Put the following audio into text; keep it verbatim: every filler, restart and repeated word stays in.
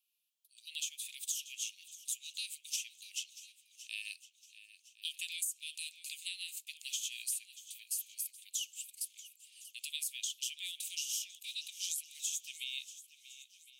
Ona się otwiera w trzy godziny. Złota w osiem godzin. I teraz a ta drewniana w piętnaście sekund, więc to jest tak patrzymy w ten sposób. Natomiast wiesz, żeby ją tworzyć szybko, no to musisz zapłacić tymi, tymi, tymi